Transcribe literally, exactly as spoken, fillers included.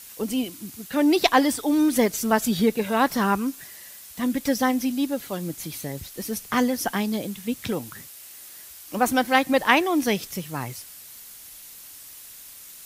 und Sie können nicht alles umsetzen, was Sie hier gehört haben, dann bitte seien Sie liebevoll mit sich selbst. Es ist alles eine Entwicklung. Und was man vielleicht mit einundsechzig weiß,